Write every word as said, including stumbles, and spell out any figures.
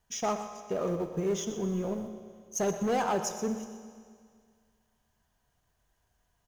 schafft der Europäischen Union seit mehr als fünf